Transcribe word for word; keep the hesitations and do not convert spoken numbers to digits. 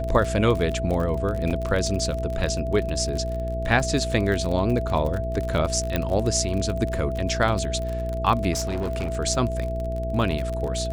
Parfenovich, moreover, in the presence of the peasant witnesses, passed his fingers along the collar, the cuffs, and all the seams of the coat and trousers, obviously looking for something. Money, of course,